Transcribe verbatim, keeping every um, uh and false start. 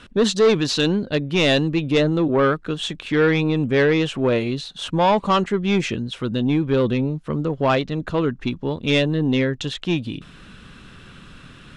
Miss Davison again began the work of securing in various ways small contributions for the new building from the white and colored people in and near Tuskegee.